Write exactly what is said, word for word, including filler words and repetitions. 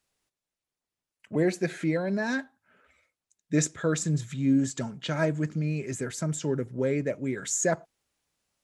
Where's the fear in that? This person's views don't jive with me. Is there some sort of way that we are separate?